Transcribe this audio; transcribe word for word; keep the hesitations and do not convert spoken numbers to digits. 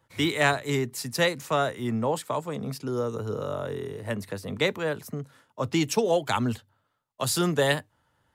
Det er et citat fra en norsk fagforeningsleder, der hedder øh, Hans Christian Gabrielsen, og det er to år gammelt. Og siden da